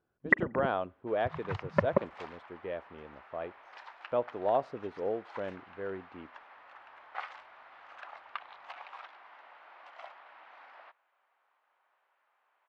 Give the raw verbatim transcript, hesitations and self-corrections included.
Mister Brown, who acted as a second for Mister Gaffney in the fight, felt the loss of his old friend very deep.